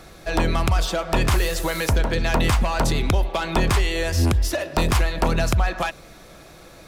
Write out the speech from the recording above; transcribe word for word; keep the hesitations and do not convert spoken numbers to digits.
I mash up the place when me step in at the party. Move on the bass, set the trend, put a smile pan.